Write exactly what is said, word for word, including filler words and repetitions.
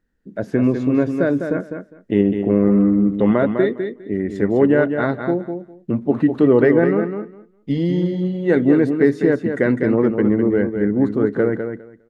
Hacemos una salsa eh, con tomate, eh, cebolla, ajo, un poquito de orégano y alguna especia picante, ¿no? Dependiendo de- del gusto de cada,